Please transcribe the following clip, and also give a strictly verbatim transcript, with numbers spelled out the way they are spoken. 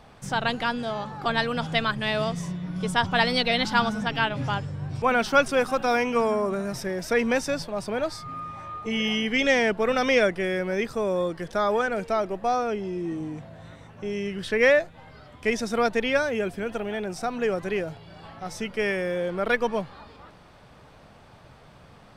Arrancando con algunos temas nuevos, quizás para el año que viene ya vamos a sacar un par. Bueno, yo al C B J vengo desde hace seis meses, más o menos, y vine por una amiga que me dijo que estaba bueno, que estaba copado, y, y llegué, que hice hacer batería, y al final terminé en ensamble y batería, así que me recopó.